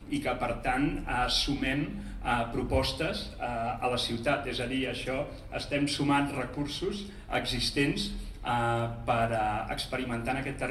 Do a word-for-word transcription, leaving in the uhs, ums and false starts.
i que per tant sumem propostes a la ciutat, és a dir, això estem sumant recursos existents per experimentar en aquest territori.